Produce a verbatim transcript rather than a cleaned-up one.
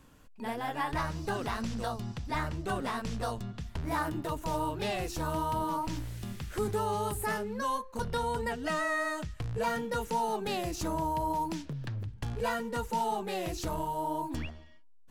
ラララランドランドランドランドランドフォーメーション。不動産のことならランドフォーメーション。ランドフォーメーション。